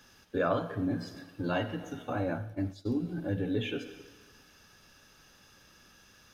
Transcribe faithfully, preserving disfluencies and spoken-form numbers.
The alchemist lighted the fire, and soon a delicious